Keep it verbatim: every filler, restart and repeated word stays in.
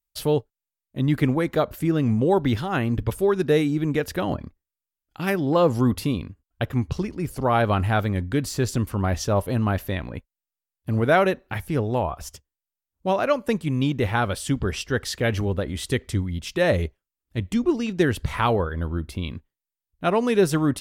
successful, and you can wake up feeling more behind before the day even gets going. I love routine. I completely thrive on having a good system for myself and my family, and without it, I feel lost. While I don't think you need to have a super strict schedule that you stick to each day, I do believe there's power in a routine. Not only does a routine